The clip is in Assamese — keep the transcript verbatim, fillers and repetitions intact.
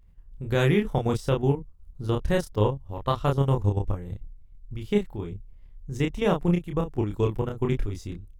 গাড়ীৰ সমস্যাবোৰ যথেষ্ট হতাশাজনক হ'ব পাৰে, বিশেষকৈ যেতিয়া আপুনি কিবা পৰিকল্পনা কৰি থৈছিল।